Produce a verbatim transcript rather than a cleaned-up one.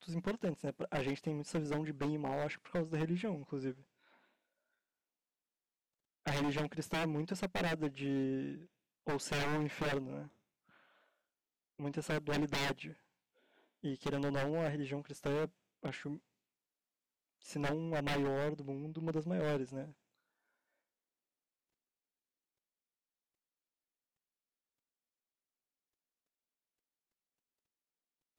pontos importantes, né? A gente tem muito essa visão de bem e mal, acho que por causa da religião, inclusive. A religião cristã é muito essa parada de ou céu ou inferno, né? Muito essa dualidade. E, querendo ou não, a religião cristã é, acho, se não a maior do mundo, uma das maiores, né?